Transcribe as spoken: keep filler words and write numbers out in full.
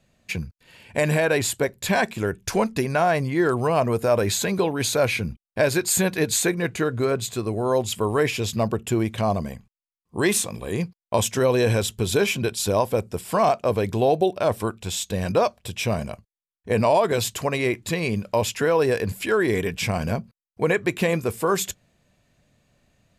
and had a spectacular twenty-nine year run without a single recession, as it sent its signature goods to the world's voracious number two economy. Recently, Australia has positioned itself at the front of a global effort to stand up to China. In August twenty eighteen, Australia infuriated China when it became the first